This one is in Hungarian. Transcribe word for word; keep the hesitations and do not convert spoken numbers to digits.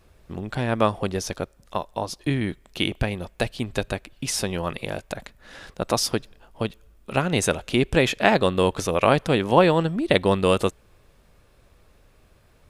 munkájában, hogy ezek a, a, az ő képein a tekintetek iszonyúan éltek. Tehát az, hogy, hogy ránézel a képre, és elgondolkozol rajta, hogy vajon mire gondolt az